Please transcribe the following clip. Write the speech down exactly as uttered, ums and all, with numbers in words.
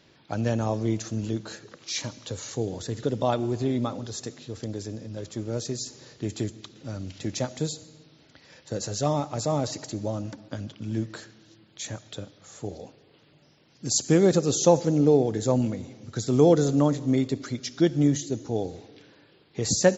And then I'll read from Luke chapter four. So if you've got a Bible with you, you might want to stick your fingers in, in those two verses, these two, um, two chapters. So it's Isaiah, Isaiah sixty-one and Luke chapter four. The Spirit of the Sovereign Lord is on me, because the Lord has anointed me to preach good news to the poor. He has sent